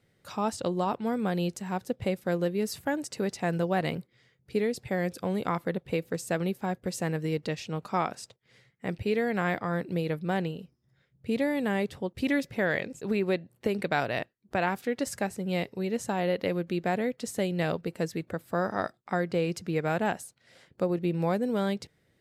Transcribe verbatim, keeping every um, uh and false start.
cost a lot more money to have to pay for Olivia's friends to attend the wedding. Peter's parents only offered to pay for seventy-five percent of the additional cost, and Peter and I aren't made of money. Peter and I told Peter's parents we would think about it, but after discussing it, we decided it would be better to say no because we'd prefer our, our day to be about us, but would be more than willing to